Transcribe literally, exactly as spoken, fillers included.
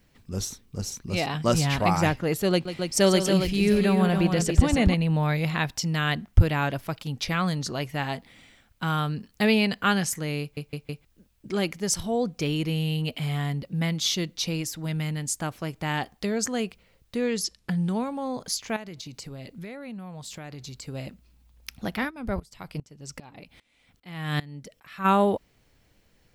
Let's let's let's yeah, let's yeah, try. Exactly. So like like like so, so like so if like you so don't want to be disappointed be anymore, you have to not put out a fucking challenge like that. Um, I mean, honestly, like this whole dating and men should chase women and stuff like that. There's like there's a normal strategy to it, very normal strategy to it. Like I remember I was talking to this guy, and how